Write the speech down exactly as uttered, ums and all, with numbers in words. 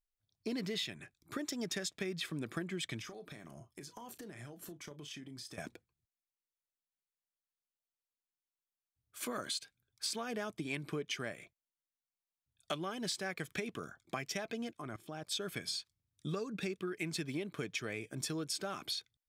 In addition, printing a test page from the printer's control panel is often a helpful troubleshooting step. First, slide out the input tray. Align a stack of paper by tapping it on a flat surface. Load paper into the input tray until it stops.